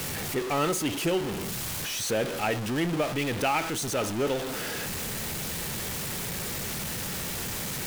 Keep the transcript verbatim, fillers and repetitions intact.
It honestly killed me, she said. I dreamed about being a doctor since I was little.